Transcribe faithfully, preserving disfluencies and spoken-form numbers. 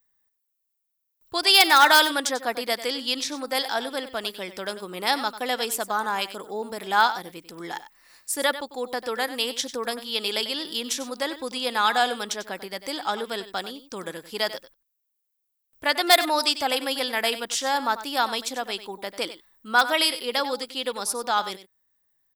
புதிய நாடாளுமன்ற கட்டிடத்தில் இன்று முதல் அலுவல் பணிகள் தொடங்கும் என மக்களவை சபாநாயகர் ஓம் பிர்லா அறிவித்துள்ளார். சிறப்பு கூட்டத்தொடர் நேற்று தொடங்கிய நிலையில் இன்று முதல் புதிய நாடாளுமன்ற கட்டிடத்தில் அலுவல் பணி தொடருகிறது. பிரதமர் மோடி தலைமையில் நடைபெற்ற மத்திய அமைச்சரவைக் கூட்டத்தில் மகளிர் இடஒதுக்கீடு மசோதாவிற்கு